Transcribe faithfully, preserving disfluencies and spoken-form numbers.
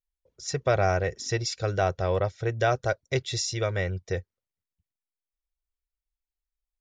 Separare se riscaldata o raffreddata eccessivamente.